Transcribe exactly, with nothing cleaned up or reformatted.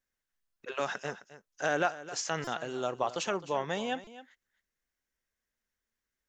اللي هو آه لا استنى ال أربعتاشر أربعمية